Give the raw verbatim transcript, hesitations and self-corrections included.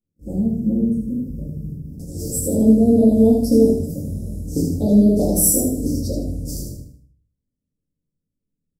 Stiamo andando alla macchina al mio passo, cioè.